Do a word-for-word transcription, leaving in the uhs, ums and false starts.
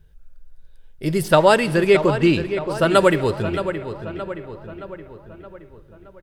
ఇది సవారీ జరిగే కొద్దీ సన్నబడిపోతుంది.